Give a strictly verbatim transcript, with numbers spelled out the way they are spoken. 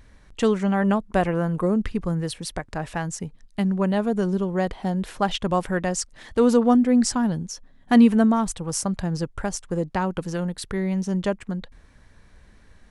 Children are not better than grown people in this respect, I fancy, and whenever the little red hand flashed above her desk, there was a wondering silence, and even the master was sometimes oppressed with a doubt of his own experience and judgment.